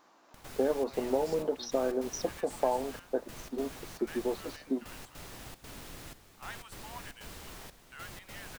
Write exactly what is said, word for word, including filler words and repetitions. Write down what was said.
There was a moment of silence so profound that it seemed the city was asleep. I was born in it, thirteen years